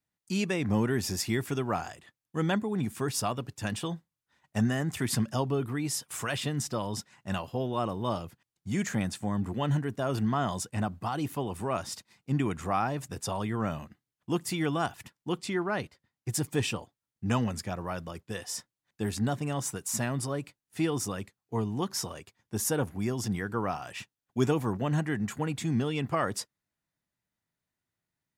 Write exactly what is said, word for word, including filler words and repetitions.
eBay Motors is here for the ride. Remember when you first saw the potential? And then through some elbow grease, fresh installs, and a whole lot of love, you transformed one hundred thousand miles and a body full of rust into a drive that's all your own. Look to your left. Look to your right. It's official. No one's got a ride like this. There's nothing else that sounds like, feels like, or looks like the set of wheels in your garage. With over one hundred twenty-two million parts,